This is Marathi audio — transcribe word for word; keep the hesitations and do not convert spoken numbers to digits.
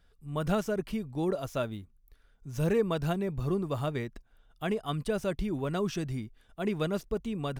मधासारखी गोड असावी, झरे मधाने भरून वहावेत आणि आमच्यासाठी वनौषधी आणि वनस्पती मध